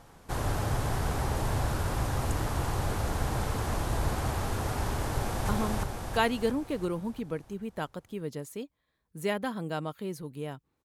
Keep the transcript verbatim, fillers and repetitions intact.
تاہم کاریگروں کے گروہوں کی بڑھتی ہوئی طاقت کی وجہ سے زیادہ ہنگامہ خیز ہو گیا۔